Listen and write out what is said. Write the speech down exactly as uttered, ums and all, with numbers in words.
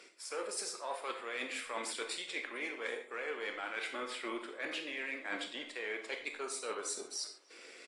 Services offered range from strategic railway, railway management through to engineering and detailed technical services.